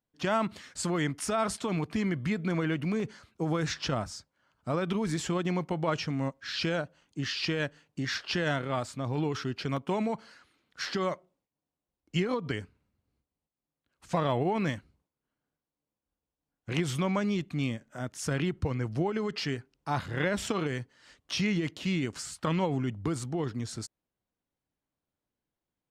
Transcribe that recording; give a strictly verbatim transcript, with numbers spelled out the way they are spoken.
своїм царством, тими бідними людьми увесь час. Але, друзі, сьогодні ми побачимо ще і ще і ще раз, наголошуючи на тому, що іроди, фараони, різноманітні царі-поневолювачі, агресори, ті, які встановлюють безбожні системи,